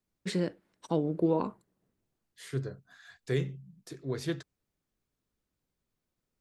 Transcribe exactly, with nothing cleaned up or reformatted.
就是好无辜。是的，对，这我其实